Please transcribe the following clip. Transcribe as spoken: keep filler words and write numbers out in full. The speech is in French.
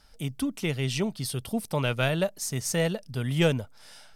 Et toutes les régions qui se trouvent en aval, c'est celle de l'Yonne.